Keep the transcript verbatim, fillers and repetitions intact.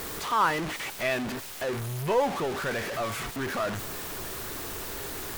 time and a vocal critic of Ricard.